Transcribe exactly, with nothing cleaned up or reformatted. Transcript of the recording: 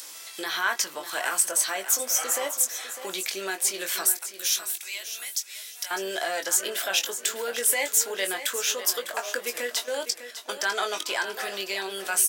Eine harte Woche. Erst das Heizungsgesetz, wo die Klimaziele fast geschafft werden mit. Dann äh, das Infrastrukturgesetz, wo der Naturschutz rückabgewickelt wird. Und dann auch noch die Ankündigung, was